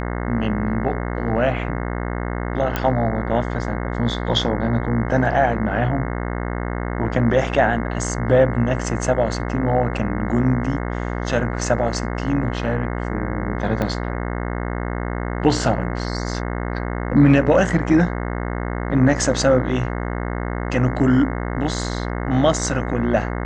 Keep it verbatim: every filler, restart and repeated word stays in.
من بق واحد الله يرحمه، هو توفى سنة ألفين وستاشر، وأنا كنت أنا قاعد معاهم، وكان بيحكي عن أسباب نكسة سبعة وستين، وهو كان جندي شارك في سبعة وستين وشارك في تلاتة وستين. بص يا ريس، من أبو آخر كده النكسة بسبب إيه؟ كانوا كل بص مصر كلها